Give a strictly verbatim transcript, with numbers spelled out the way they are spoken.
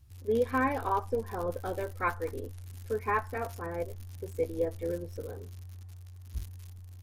Lehi also held other property, perhaps outside the city of Jerusalem.